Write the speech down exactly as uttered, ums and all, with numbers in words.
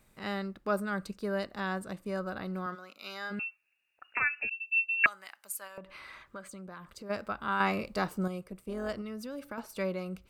and wasn't articulate as I feel that I normally am on the episode, listening back to it, but I definitely could feel it, and it was really frustrating.